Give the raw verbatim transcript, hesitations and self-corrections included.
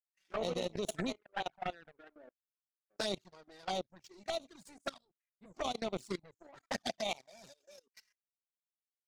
And then this week, thank you, my man. I appreciate it. You guys are going to see something you've probably never seen before.